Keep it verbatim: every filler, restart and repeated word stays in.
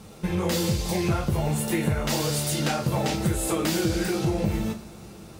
Non, qu'on avance, terrain hostile avant que sonne le gong.